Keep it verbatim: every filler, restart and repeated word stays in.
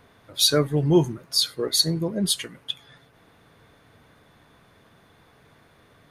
of several movements for a single instrument.